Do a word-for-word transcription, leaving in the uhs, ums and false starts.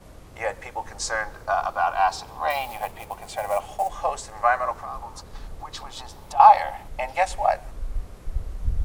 You had people concerned uh, about acid rain. You had people concerned about a whole host of environmental problems, which was just dire. And guess what?